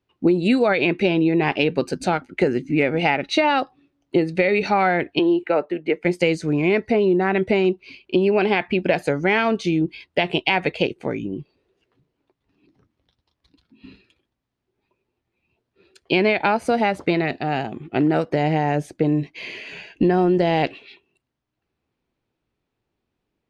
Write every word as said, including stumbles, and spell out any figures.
when you are in pain, you're not able to talk, because if you ever had a child, it's very hard, and you go through different stages when you're in pain, you're not in pain, and you want to have people that's around you that can advocate for you. And there also has been a, um, a note that has been known that